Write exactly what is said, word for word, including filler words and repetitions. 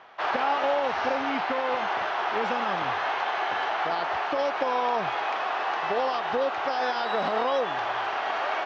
K O první kol je za nami. Tak toto bola bodka jak hrom.